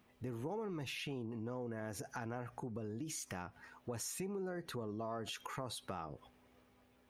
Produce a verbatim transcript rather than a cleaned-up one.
The Roman machine known as an arcuballista was similar to a large crossbow.